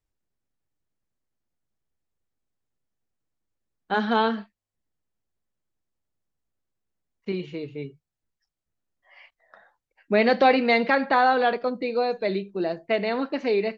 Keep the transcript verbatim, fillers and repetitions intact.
Ajá, sí, sí, sí. Bueno, Tori, me ha encantado hablar contigo de películas. Tenemos que seguir